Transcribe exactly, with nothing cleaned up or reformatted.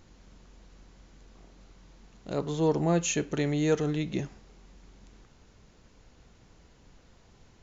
обзор матча премьер лиги